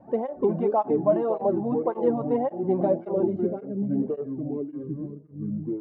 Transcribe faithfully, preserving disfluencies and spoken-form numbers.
हैं। इनके काफी बड़े और मजबूत पंजे होते हैं जिनका इस्तेमाल शिकार करने के लिए